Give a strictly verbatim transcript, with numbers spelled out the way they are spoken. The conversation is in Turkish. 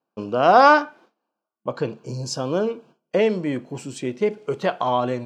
bakın insanın en büyük hususiyeti hep öte alem.